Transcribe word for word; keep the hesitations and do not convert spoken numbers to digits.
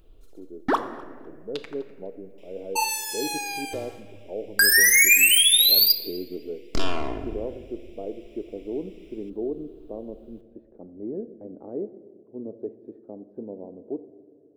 Gute. Im Messlet Martin Freiheit, welche Zutaten brauchen wir denn für die französische? Wir brauchen für zwei bis vier Personen für den Boden zweihundertfünfzig Gramm Mehl, ein Ei, hundertsechzig Gramm zimmerwarme Butter,